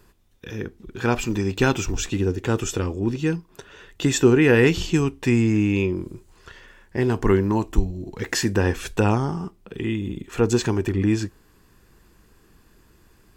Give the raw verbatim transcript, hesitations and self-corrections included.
ε, γράψουν τη δικιά τους μουσική και τα δικά τους τραγούδια, και η ιστορία έχει ότι ένα πρωινό του εξήντα επτά η Φραντζέσκα με τη Λίζ